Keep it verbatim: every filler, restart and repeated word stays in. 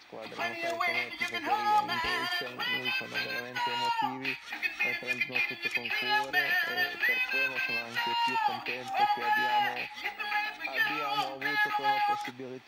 squadra non fai come tifoseria Invasion, noi sono veramente emotivi e prendono tutto con cuore e per quello sono anche più contento che abbiamo, abbiamo avuto quella possibilità